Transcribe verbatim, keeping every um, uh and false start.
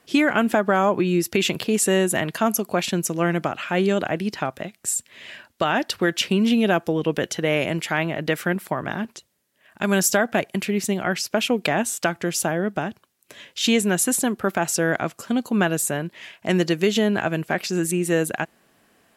Here on Fabrile, we use patient cases and consult questions to learn about high-yield I D topics, but we're changing it up a little bit today and trying a different format. I'm going to start by introducing our special guest, Doctor Saira Butt. She is an assistant professor of clinical medicine in the Division of Infectious Diseases at